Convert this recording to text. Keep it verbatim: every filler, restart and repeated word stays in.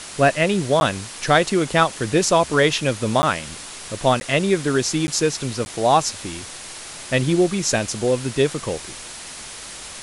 Let any one try to account for this operation of the mind upon any of the received systems of philosophy, and he will be sensible of the difficulty.